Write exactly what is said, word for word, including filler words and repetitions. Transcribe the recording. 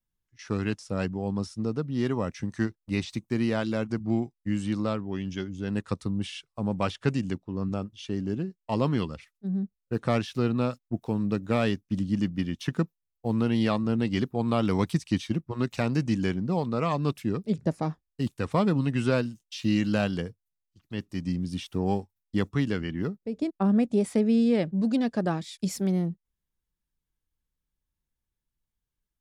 şöhret sahibi olmasında da bir yeri var. Çünkü geçtikleri yerlerde bu yüzyıllar boyunca üzerine katılmış ama başka dilde kullanılan şeyleri alamıyorlar. Hı hı. Ve karşılarına bu konuda gayet bilgili biri çıkıp onların yanlarına gelip onlarla vakit geçirip bunu kendi dillerinde onlara anlatıyor. İlk defa. İlk defa ve bunu güzel şiirlerle, hikmet dediğimiz işte o yapıyla veriyor. Peki Ahmet Yesevi'yi bugüne kadar isminin